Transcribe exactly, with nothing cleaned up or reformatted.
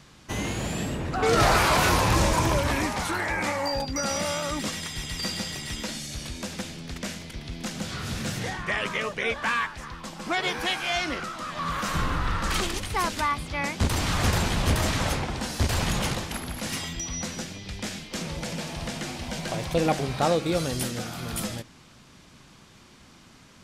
Go, you beatbox! Ready, take aim it! Pizza Blaster! Esto del apuntado, tío, me... me, me...